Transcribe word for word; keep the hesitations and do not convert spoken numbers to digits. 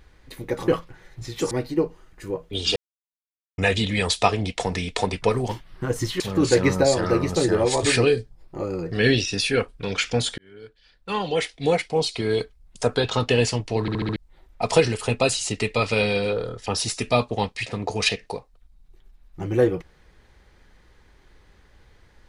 Ils font quatre-vingts. C'est sûr, vingt kilos, tu vois. Oui, à mon avis, lui, en sparring, il prend des, il prend des poids lourds. Hein. Ah, c'est sûr, surtout Dagestan, Dagestan, il doit avoir des... Ouais, ouais. Mais oui, c'est sûr. Donc, je pense que... Non, moi, je, moi, je pense que ça peut être intéressant pour lui. Après, je le ferais pas si c'était pas... euh, Enfin, si c'était pas pour un putain de gros chèque, quoi. Non, mais là, il va...